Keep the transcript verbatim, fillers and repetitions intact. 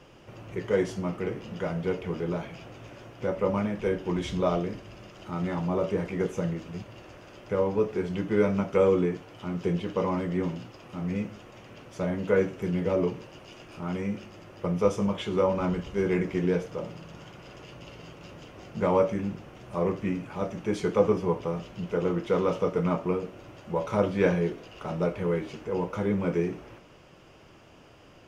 एका इसमाकडे गांजा ठेवलेला आहे। त्याप्रमाणे ते पोलिसला आले आणि आम्हाला ती हकीकत सांगितली। त्याबाबत एस डी पी ओ यांना कळवले आणि त्यांची परवानगी घेऊन आम्ही सायंकाळी तिथे निघालो आणि पंचासमक्ष जाऊन आम्ही तिथे रेड केली असता गावातील आरोपी हा तिथे शेतातच होता। त्याला विचारलं असता त्यांना आपलं वखार जी आहे कांदा ठेवायची त्या वखारीमध्ये